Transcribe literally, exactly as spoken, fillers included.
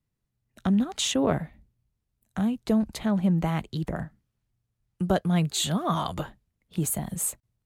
I'm not sure. I don't tell him that either. But my job, he says.